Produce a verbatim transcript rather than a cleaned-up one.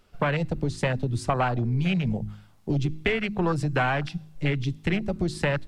quarenta por cento do salário mínimo, o de periculosidade é de trinta por cento